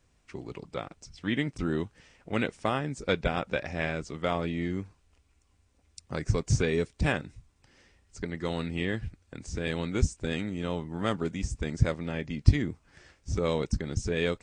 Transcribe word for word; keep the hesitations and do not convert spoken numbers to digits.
little dots. It's reading through. When it finds a dot that has a value, like let's say of ten, it's going to go in here and say, when this thing, you know, remember these things have an I D too. So it's going to say, okay,